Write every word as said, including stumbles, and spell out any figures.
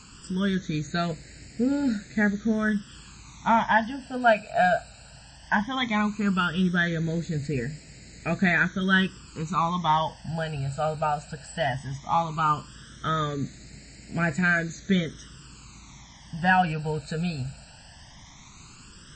Loyalty. So, uh, Capricorn, uh, I just feel like, uh, I feel like I don't care about anybody's emotions here. Okay, I feel like it's all about money. It's all about success. It's all about um, my time spent valuable to me.